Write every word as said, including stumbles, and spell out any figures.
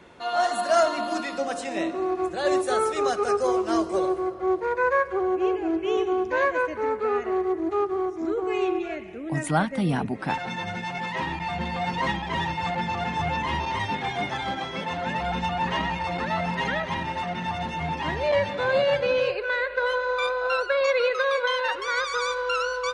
Aj zdravni budi domaćine, zdravica svima tako naokolo. Vidu, vidu, dvadeset drugara, sluga im je Dunav. Od Zlata jabuka.